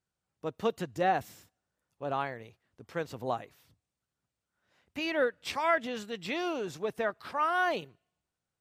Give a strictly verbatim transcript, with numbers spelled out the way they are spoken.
but put to death, what irony, the Prince of Life. Peter charges the Jews with their crime